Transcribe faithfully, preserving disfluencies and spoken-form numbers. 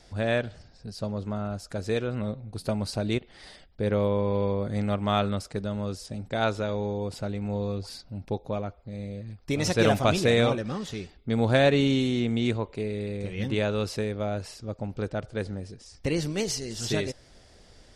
Mujer, somos más caseros, nos gustamos salir, pero en normal nos quedamos en casa o salimos un poco a la eh, ¿Tienes a hacer aquí un la familia, paseo. ¿No, Alemão? Sí. Mi mujer y mi hijo que el día doce va, va a completar tres meses. ¿Tres meses? O sí. sea que...